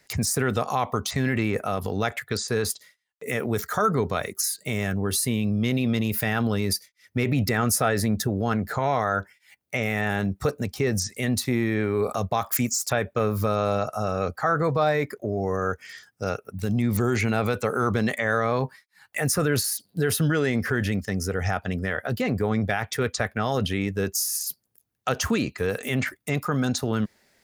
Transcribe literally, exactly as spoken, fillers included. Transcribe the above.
consider the opportunity of electric assist with cargo bikes. And we're seeing many, many families maybe downsizing to one car and putting the kids into a Bach-Fiets type of uh, uh, cargo bike, or uh, the new version of it, the Urban Arrow. And so there's there's some really encouraging things that are happening there. Again, going back to a technology that's a tweak, an in- incremental